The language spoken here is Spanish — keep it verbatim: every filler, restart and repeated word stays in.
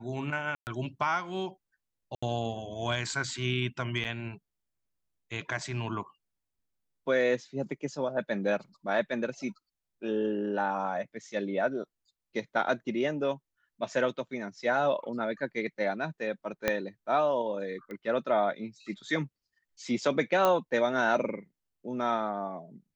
alguna, algún pago o, o es así también eh, casi nulo? Pues fíjate que eso va a depender, va a depender si la especialidad que está adquiriendo va a ser autofinanciada o una beca que te ganaste de parte del Estado o de cualquier otra institución. Si sos becado, te van a dar una,